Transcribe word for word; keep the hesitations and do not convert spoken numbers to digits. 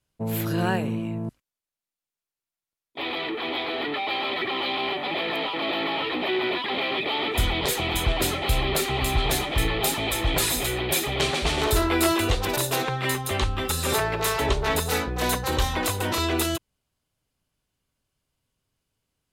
Frei.